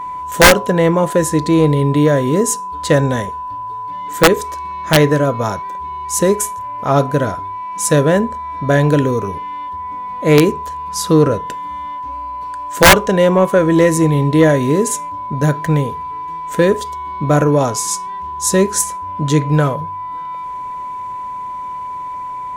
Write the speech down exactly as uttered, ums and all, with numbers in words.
Fourth name of a city in India is Chennai. Fifth, Hyderabad. Sixth, Agra. Seventh, Bengaluru. Eighth, Surat. Fourth name of a village in India is Dhakni. Fifth, Barwas. Sixth, Jignav.